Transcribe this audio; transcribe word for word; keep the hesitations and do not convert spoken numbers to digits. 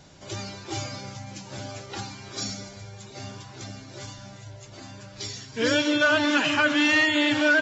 إلا الحبيب